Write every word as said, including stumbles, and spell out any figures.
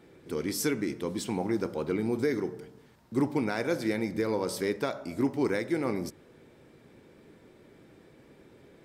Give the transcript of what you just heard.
teritoriji Srbije. To bismo mogli da podelimo u dve grupe. Grupu najrazvijenijih delova sveta i grupu regionalnih